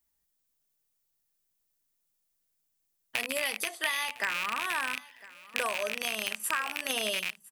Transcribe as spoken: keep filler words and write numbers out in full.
Hình như là chất da có à, độ nè, phong nè,